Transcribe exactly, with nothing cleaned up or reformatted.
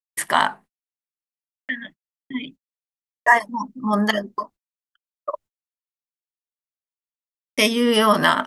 ですか？はい。大問題っっていうような